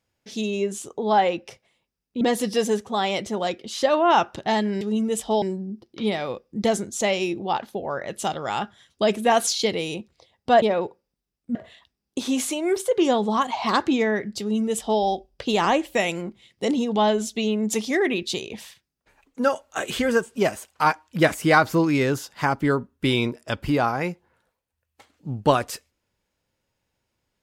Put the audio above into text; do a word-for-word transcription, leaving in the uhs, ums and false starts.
He's like, he messages his client to like show up and doing this whole, you know, doesn't say what for, et cetera. Like, that's shitty. But, you know, he seems to be a lot happier doing this whole P I thing than he was being security chief. No, uh, here's a, yes, I, yes, he absolutely is happier being a P I, but